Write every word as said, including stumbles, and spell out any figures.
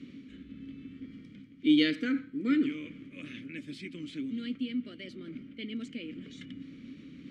¿Y ya está? Bueno. Yo uh, necesito un segundo. No hay tiempo, Desmond. Tenemos que irnos.